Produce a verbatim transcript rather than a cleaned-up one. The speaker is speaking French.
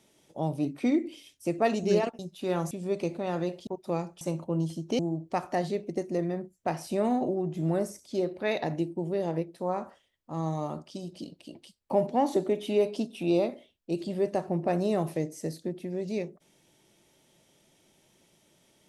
ont vécu. C'est pas l'idéal oui. si tu, es, tu veux quelqu'un avec qui, pour toi, synchronicité, ou partager peut-être les mêmes passions, ou du moins qui est prêt à découvrir avec toi, euh, qui, qui, qui, qui comprend ce que tu es, qui tu es, et qui veut t'accompagner, en fait. C'est ce que tu veux dire.